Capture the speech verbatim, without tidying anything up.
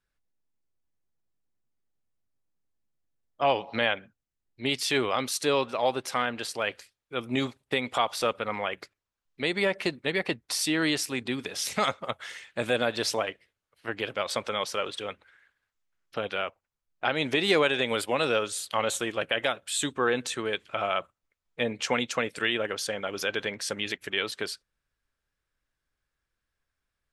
Oh man, me too. I'm still all the time just like a new thing pops up and I'm like, maybe I could maybe I could seriously do this. And then I just like forget about something else that I was doing. But uh I mean video editing was one of those, honestly. Like I got super into it uh in twenty twenty-three. Like I was saying, I was editing some music videos because